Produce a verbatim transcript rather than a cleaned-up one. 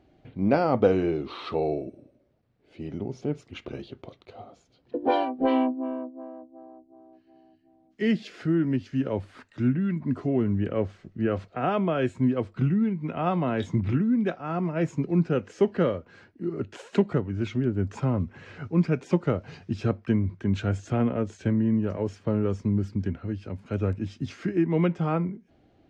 Nabelshow. Fehllos Selbstgespräche Podcast. Ich fühle mich wie auf glühenden Kohlen, wie auf, wie auf Ameisen, wie auf glühenden Ameisen, glühende Ameisen unter Zucker. Zucker, wie ist das schon wieder der Zahn? Unter Zucker. Ich habe den, den scheiß Zahnarzttermin ja ausfallen lassen müssen, den habe ich am Freitag. Ich, ich fühle momentan